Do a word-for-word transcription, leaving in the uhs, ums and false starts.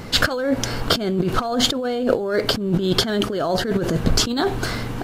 color can be polished away or it can be chemically altered with a patina.